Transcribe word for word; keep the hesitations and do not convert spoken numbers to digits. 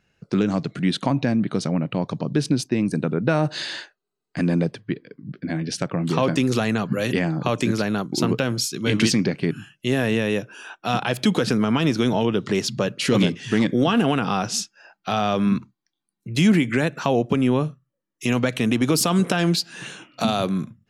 to learn how to produce content because I want to talk about business things and da da da. And then that, be, and then I just stuck around B F M. How things line up, right? Yeah. How things line up. Sometimes. Interesting we, decade. Yeah, yeah, yeah. Uh, I have two questions. My mind is going all over the place, but sure, okay. Man, bring it. One, I want to ask, um, do you regret how open you were, you know, back in the day? Because sometimes um,